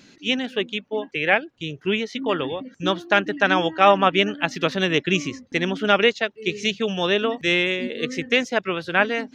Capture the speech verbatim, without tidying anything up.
tiene su equipo integral que incluye psicólogos, no obstante están abocados más bien a situaciones de crisis. Tenemos una brecha que exige un modelo de existencia de profesionales